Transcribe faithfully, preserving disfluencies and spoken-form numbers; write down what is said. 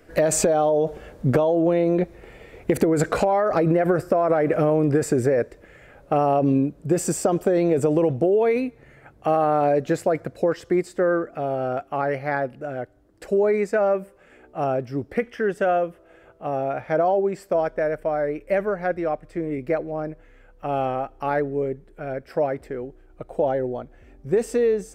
S L, Gullwing. If there was a car I never thought I'd own, this is it. Um, this is something as a little boy, uh, just like the Porsche Speedster, uh, I had uh, toys of, uh, drew pictures of, uh, had always thought that if I ever had the opportunity to get one, uh, I would uh, try to acquire one. This is